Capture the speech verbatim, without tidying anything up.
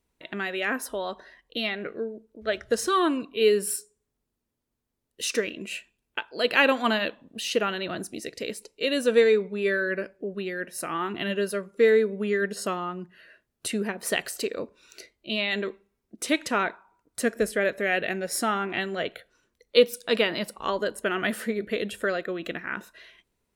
Am I the Asshole? And like the song is strange. Like, I don't want to shit on anyone's music taste. It is a very weird, weird song, and it is a very weird song to have sex to. And TikTok took this Reddit thread and the song, and like, it's, again, it's all that's been on my For You page for like a week and a half.